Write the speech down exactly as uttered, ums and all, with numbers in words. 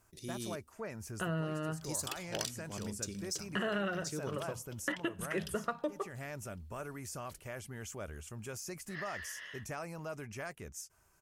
That's why Quince is the place to score high-end essentials at fifty to eighty percent less than similar brands. Get your hands on buttery soft cashmere sweaters from just sixty bucks, Italian leather jackets,